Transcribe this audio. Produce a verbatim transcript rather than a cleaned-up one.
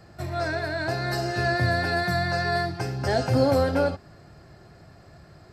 نكون